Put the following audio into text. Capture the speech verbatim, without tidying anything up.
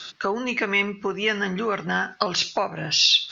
que únicament podien enlluernar els pobres.